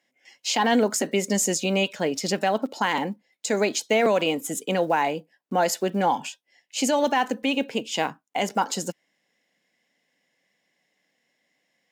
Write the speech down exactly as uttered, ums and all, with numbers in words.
Shannon looks at businesses uniquely to develop a plan to reach their audiences in a way most would not. She's all about the bigger picture as much as the